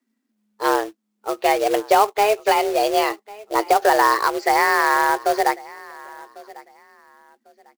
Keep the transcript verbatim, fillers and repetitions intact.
À, ok, vậy mình chốt cái plan vậy nha. Là chốt là là ông sẽ tôi sẽ đặt